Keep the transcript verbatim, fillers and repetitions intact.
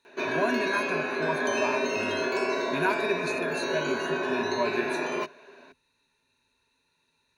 One, they're not going to cost a lot to you. You're not going to be spending triple A budgets.